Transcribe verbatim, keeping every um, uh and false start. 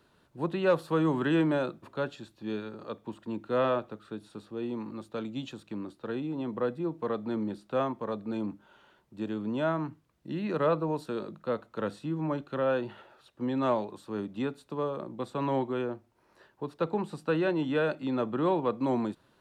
Вот и я в свое время в качестве отпускника, так сказать, со своим ностальгическим настроением бродил по родным местам, по родным деревням и радовался, как красив мой край, вспоминал свое детство босоногое. Вот в таком состоянии я и набрел в одном из